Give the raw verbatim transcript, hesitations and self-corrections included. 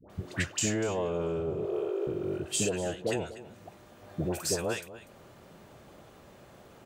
culture euh, sud-américaine. Donc c'est vrai